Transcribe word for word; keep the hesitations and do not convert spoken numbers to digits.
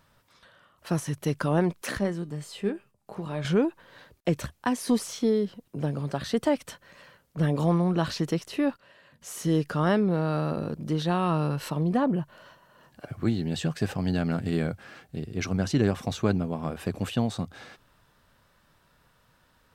Enfin, c'était quand même très audacieux, courageux, être associé d'un grand architecte, d'un grand nom de l'architecture, c'est quand même euh, déjà euh, formidable. Oui, bien sûr que c'est formidable. Et, euh, et, et je remercie d'ailleurs François de m'avoir fait confiance.